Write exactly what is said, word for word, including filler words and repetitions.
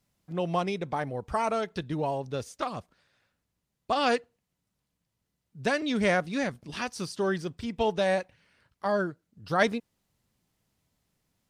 no money to buy more product, to do all of this stuff. But then you have, you have lots of stories of people that are driving